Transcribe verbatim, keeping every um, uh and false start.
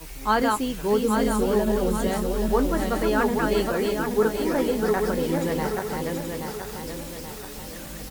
அரிசி, கோதுமை, சோளம் போன்ற ஒன்பது வகையான விதைகள் ஒரு கூடையில் விடப்படுகின்றன.